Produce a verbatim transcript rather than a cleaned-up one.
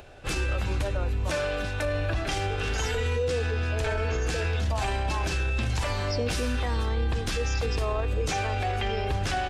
Bermuda dot com. Check-in time in this resort is one p m